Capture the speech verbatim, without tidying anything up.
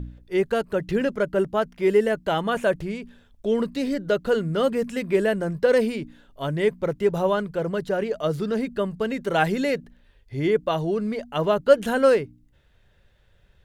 एका कठीण प्रकल्पात केलेल्या कामासाठी कोणतीही दखल न घेतली गेल्यानंतरही अनेक प्रतिभावान कर्मचारी अजूनही कंपनीत राहिलेत हे पाहून मी अवाकच झालोय.